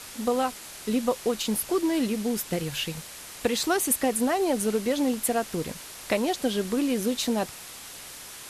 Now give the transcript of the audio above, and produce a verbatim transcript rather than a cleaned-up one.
была либо очень скудной, либо устаревшей. Пришлось искать знания в зарубежной литературе. Конечно же, были изучены